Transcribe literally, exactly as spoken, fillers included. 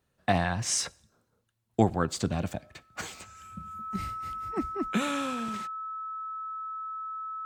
ass, or words to that effect.